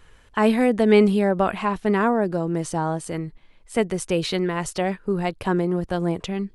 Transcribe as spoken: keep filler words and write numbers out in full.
"I heard them in here about half an hour ago, Miss Allison," said the station master, who had come in with a lantern.